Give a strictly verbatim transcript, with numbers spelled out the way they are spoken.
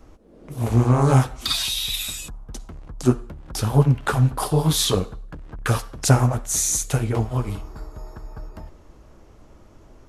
The, don't come closer. God damn it, stay away.